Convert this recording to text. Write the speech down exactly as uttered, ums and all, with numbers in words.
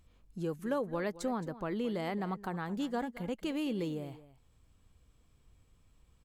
எவ்ளோ உழைச்சும் அந்த பள்ளியில நமக்கான அங்கீகாரம் கிடைக்கவே இல்லையே.